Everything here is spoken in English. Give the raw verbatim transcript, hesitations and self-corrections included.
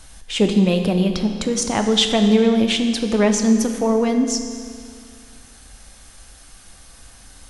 Should he make any attempt to establish friendly relations with the residents of Four Winds?